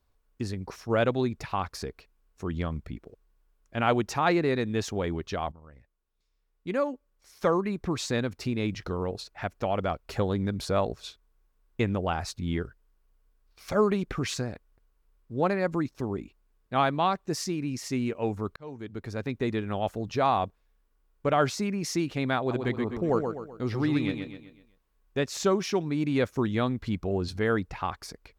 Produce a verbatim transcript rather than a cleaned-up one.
is incredibly toxic for young people. And I would tie it in in this way with Ja Morant. You know, thirty percent of teenage girls have thought about killing themselves in the last year. thirty percent. One in every three. Now, I mocked the C D C over COVID because I think they did an awful job. But our C D C came out with a big report. I was reading it. That social media for young people is very toxic.